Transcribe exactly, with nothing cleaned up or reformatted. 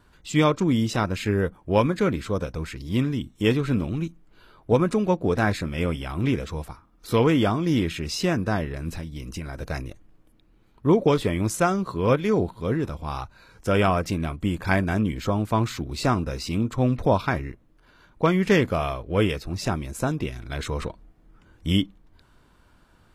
需要注意一下的是，我们这里说的都是阴历，也就是农历。我们中国古代是没有阳历的说法，所谓阳历是现代人才引进来的概念。如果选用三合、六合日的话，则要尽量避开男女双方属相的刑冲迫害日。关于这个，我也从下面三点来说说。一、